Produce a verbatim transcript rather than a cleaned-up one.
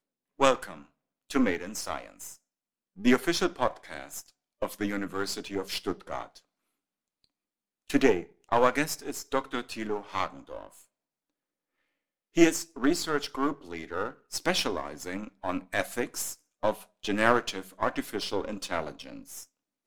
Welcome to Made in Science, the official podcast of the University of Stuttgart. Today, our guest is Doctor Thilo Hagendorf. He is research group leader specializing on ethics of generative artificial intelligence.